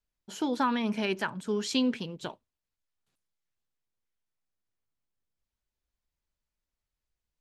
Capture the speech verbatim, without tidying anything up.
树上面可以长出新品种。